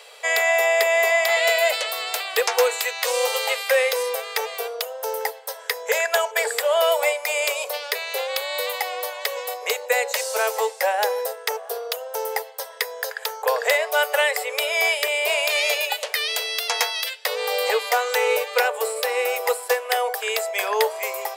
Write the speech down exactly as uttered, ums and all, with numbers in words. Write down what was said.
Depois de tudo que fez e não pensou em mim, me pede pra voltar, correndo atrás de mim. Eu falei pra você e você não quis me ouvir.